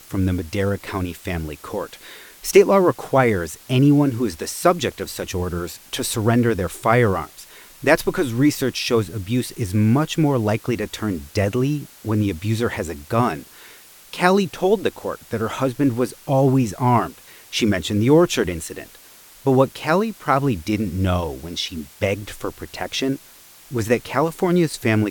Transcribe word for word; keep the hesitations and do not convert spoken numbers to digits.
from the Madera County Family Court. State law requires anyone who is the subject of such orders to surrender their firearms. That's because research shows abuse is much more likely to turn deadly when the abuser has a gun. Callie told the court that her husband was always armed. She mentioned the Orchard incident. But what Callie probably didn't know when she begged for protection was that California's family